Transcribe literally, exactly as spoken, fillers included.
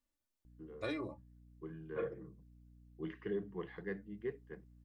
ايوه. وال... والكريب والحاجات دي جدا.